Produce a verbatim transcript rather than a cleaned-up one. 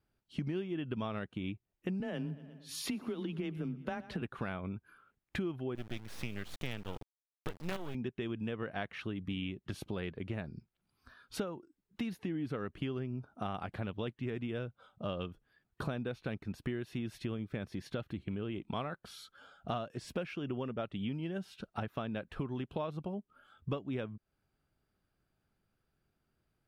humiliated the monarchy, and then secretly gave them back to the crown to avoid a big scene or scandal, but knowing that they would never actually be displayed again. So these theories are appealing. Uh, I kind of like the idea of clandestine conspiracies stealing fancy stuff to humiliate monarchs, uh, especially the one about the Unionist. I find that totally plausible, but we have